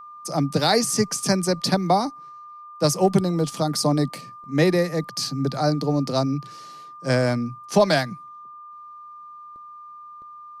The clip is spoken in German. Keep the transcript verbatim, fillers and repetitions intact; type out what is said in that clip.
am dreißigsten September das Opening mit Frank Sonic, Mayday Act mit allem drum und dran. Ähm, vormerken.